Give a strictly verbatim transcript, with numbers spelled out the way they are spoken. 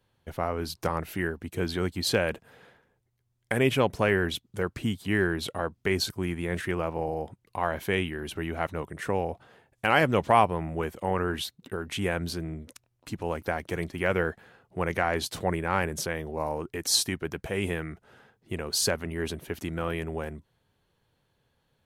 if I was Don Fehr, because like you said, N H L players, their peak years are basically the entry-level R F A years where you have no control. And I have no problem with owners or G Ms and people like that getting together when a guy's twenty-nine and saying, well, it's stupid to pay him, you know, seven years and fifty million dollars when